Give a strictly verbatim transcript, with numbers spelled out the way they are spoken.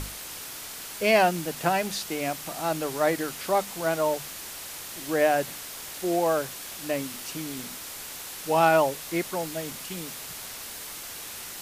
And the timestamp on the Ryder truck rental read four nineteen, while April nineteenth